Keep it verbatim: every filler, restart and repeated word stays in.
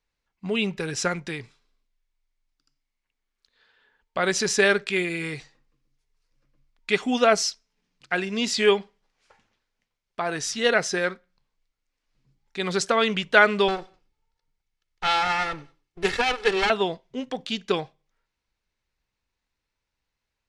Muy interesante. Parece ser que, que Judas al inicio pareciera ser que nos estaba invitando a dejar de lado un poquito